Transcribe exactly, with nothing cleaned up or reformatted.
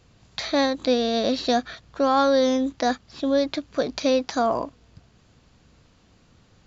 Teddy is drawing the sweet potato.